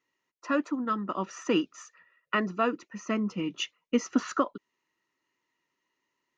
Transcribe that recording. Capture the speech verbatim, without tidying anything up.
Total number of seats and vote percentage is for Scotland.